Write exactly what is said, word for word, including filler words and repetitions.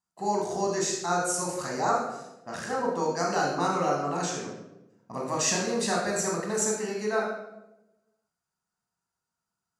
כל חודש עד סוף חייו, ואחר אותו גם לאלמן או לאלמנה שלו. אבל כבר שנים שהפנסיה בכנסת היא רגילה.